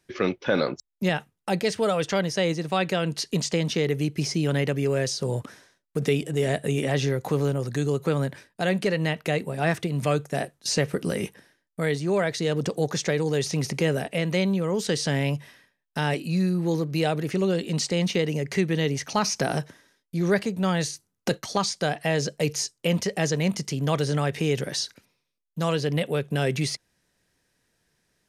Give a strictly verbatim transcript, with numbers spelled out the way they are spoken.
different tenants. Yeah, I guess what I was trying to say is that if I go and instantiate a V P C on A W S or with the, the the Azure equivalent or the Google equivalent, I don't get a N A T gateway. I have to invoke that separately, whereas you're actually able to orchestrate all those things together. And then you're also saying uh, you will be able to, if you look at instantiating a Kubernetes cluster, you recognize the cluster as its ent as an entity, not as an I P address, not as a network node. You